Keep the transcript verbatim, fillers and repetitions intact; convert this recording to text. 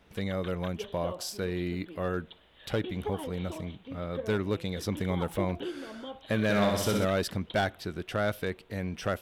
thing out of their lunchbox. They are typing, hopefully nothing, uh, they're looking at something on their phone, and then all of a sudden their eyes come back to the traffic, and traffic